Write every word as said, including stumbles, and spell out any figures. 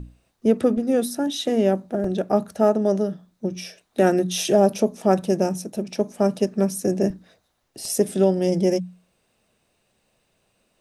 Yapabiliyorsan şey yap, bence aktarmalı uç. Yani ç- ya çok fark ederse, tabii çok fark etmezse de sefil olmaya gerek.